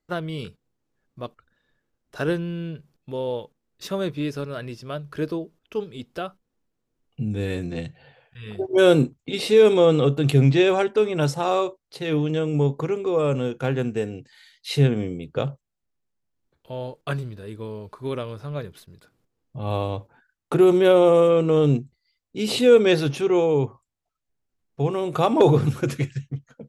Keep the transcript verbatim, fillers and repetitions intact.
사람이 막 다른 뭐 시험에 비해서는 아니지만 그래도 좀 있다? 네네. 예. 그러면 이 시험은 어떤 경제 활동이나 사업체 운영 뭐 그런 거와는 관련된 시험입니까? 어, 아닙니다. 이거 그거랑은 상관이 없습니다. 어, 그러면은 이 시험에서 주로 보는 과목은 어떻게 됩니까?